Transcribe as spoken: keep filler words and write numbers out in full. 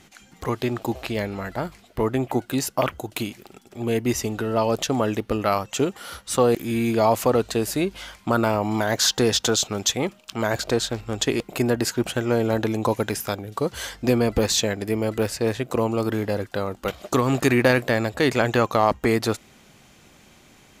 Protein cookie అన్నమాట. Protein cookies are cookie maybe single రావచ్చు, multiple రావచ్చు. సో ఈ ఆఫర్ వచ్చేసి మన మ్యాక్స్ టేస్టర్స్ నుంచి మ్యాక్స్ టేస్టర్స్ నుంచి కింద డిస్క్రిప్షన్లో ఇలాంటి లింక్ ఒకటి ఇస్తాను మీకు. దీని మీద ప్రెస్ చేయండి. దీని మీద ప్రెస్ చేసి క్రోమ్లోకి రీడైరెక్ట్ అవ్వండి. క్రోమ్కి రీడైరెక్ట్ అయినాక ఇట్లాంటి ఒక పేజ్